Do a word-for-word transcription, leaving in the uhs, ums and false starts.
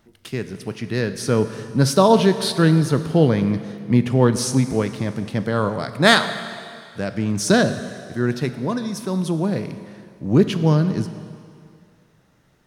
Kids, it's what you did. So nostalgic strings are pulling me towards Sleepaway Camp and Camp Arawak. Now, that being said, if you were to take one of these films away, which one is